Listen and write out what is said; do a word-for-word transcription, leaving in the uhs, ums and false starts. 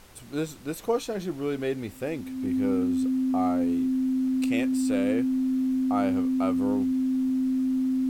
This this question actually really made me think, because I can't say I have ever